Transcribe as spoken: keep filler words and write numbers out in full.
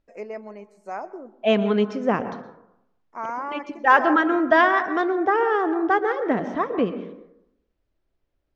Ele é monetizado? É monetizado. Ah, monetizado, mas não dá, mas não dá, não dá nada, sabe?